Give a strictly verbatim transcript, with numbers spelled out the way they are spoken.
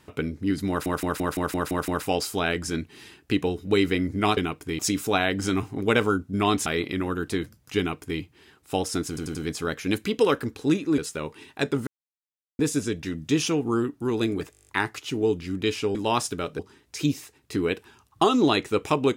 and use more, more, more, more, more, more, more, more false flags and people waving not gin up the Nazi flags and whatever nonsense in order to gin up the false sense of, of insurrection. If people are completely this, though, at the very this is a judicial ru- ruling with actual judicial lost about the teeth to it, unlike the public